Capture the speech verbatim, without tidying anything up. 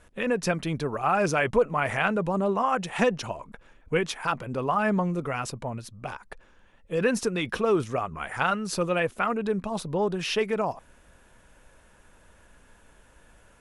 In attempting to rise, I put my hand upon a large hedgehog, which happened to lie among the grass upon its back. It instantly closed round my hand, so that I found it impossible to shake it off.